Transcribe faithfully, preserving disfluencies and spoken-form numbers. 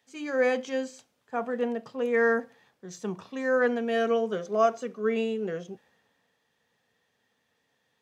See your edges covered in the clear. There's some clear in the middle. There's lots of green. There's